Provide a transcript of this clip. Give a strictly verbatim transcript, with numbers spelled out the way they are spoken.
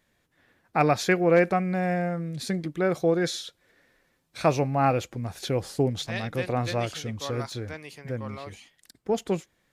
Αλλά σίγουρα ήταν single player χωρίς χαζομάρες που να θεωθούν στα ε, microtransactions. Δεν, δεν, έτσι. Δεν είχε Νικόλα, όχι. Πώς το,